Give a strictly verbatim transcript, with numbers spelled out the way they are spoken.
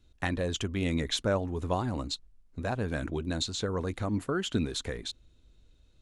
And as to being expelled with violence, that event would necessarily come first in this case.